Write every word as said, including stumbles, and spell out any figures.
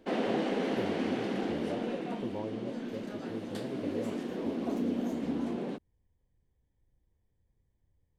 volumes, justices, and everybody else.